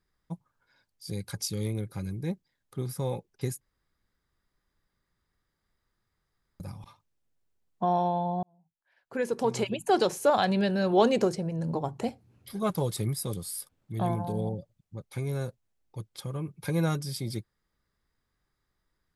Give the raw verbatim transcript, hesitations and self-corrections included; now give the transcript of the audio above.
이제 같이 여행을 가는데 그래서 게스트 나와. 어, 그래서 더 그래가지고 재밌어졌어? 아니면은 원이 더 재밌는 것 같아? 투가 더 재밌어졌어. 왜냐면 어, 너 뭐 당연한 것처럼 당연하듯이 이제